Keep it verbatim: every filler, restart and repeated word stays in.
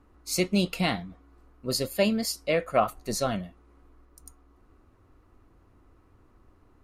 Sidney Camm was a famous aircraft designer.